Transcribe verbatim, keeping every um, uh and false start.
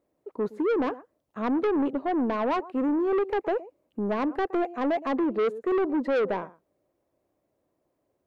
ᱠᱩᱥᱤᱭᱮᱱᱟ ᱟᱢ ᱫᱚ ᱢᱤᱫ ᱦᱚᱲ ᱱᱟᱣᱟ ᱠᱤᱨᱤᱧᱤᱭᱟᱹ ᱞᱮᱠᱟᱛᱮ ᱧᱟᱢ ᱠᱟᱛᱮ ᱟᱞᱮ ᱟᱹᱰᱤ ᱨᱟᱹᱥᱠᱟᱹ ᱞᱮ ᱵᱩᱡᱷᱟᱹᱣ ᱮᱫᱟ।